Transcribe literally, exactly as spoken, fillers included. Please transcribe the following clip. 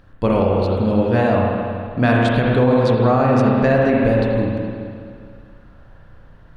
But all was of no avail. Matters kept going as awry as a badly bent hoop.